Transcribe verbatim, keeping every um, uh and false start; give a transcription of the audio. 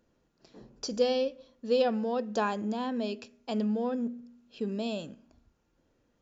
Today, they are more dynamic and more humane.